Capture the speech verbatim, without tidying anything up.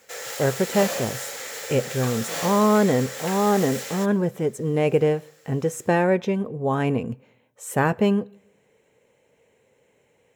or protect us. It drones on and on and on with its negative and disparaging whining, sapping